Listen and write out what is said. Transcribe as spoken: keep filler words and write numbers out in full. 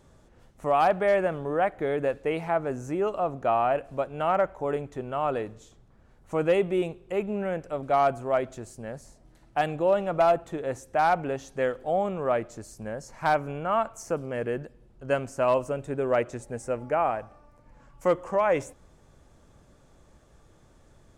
For I bear them record that they have a zeal of God, but not according to knowledge. For they, being ignorant of God's righteousness, and going about to establish their own righteousness, have not submitted themselves unto the righteousness of God. For Christ